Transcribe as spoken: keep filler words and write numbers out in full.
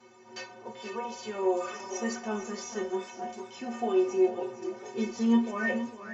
Okay, what is your first time first serve? Q four in Singapore. In Singapore, right?